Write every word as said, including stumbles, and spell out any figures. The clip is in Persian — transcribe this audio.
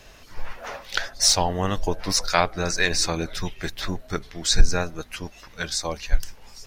سامان قدوس قبل از ارسال توپ به توپ بوسه زد و توپ ارسال کرد.